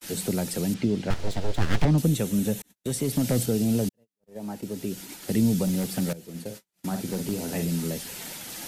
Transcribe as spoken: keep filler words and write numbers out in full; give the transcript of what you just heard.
जस्तो लाग्छ भने त्यो राख्न सक्नुहुन्छ, हटाउन पनि सक्नुहुन्छ। जस्तै यसमा टच गरिदिनुलाई गरेर माथिपट्टि रिमुभ भन्ने अप्सन रहेको हुन्छ, माथिपट्टि हटाइदिनुलाई